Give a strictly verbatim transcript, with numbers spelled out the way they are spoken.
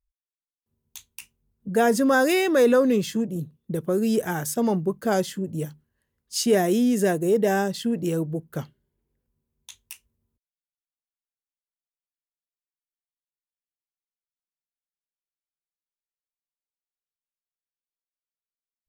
Gajimare mai launin shuɗi da fari a saman bukka shuɗiya, ciyayi zagaye da shuɗiyar bukka.